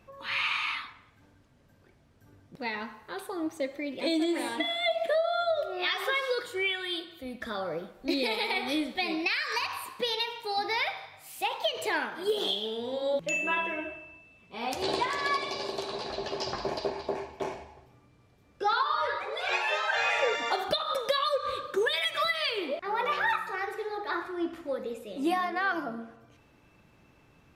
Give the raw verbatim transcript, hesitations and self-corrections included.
Wow, our slime looks so pretty. I'm it so is proud. So cool. Yeah. Our slime looks really food colory. Yeah, it is. But big. Now let's spin it for the second time. Yeah. It's my turn. And he died. Gold glitter! I've got the gold glitter glue. I wonder how our slime's gonna look after we pour this in. Yeah, I know.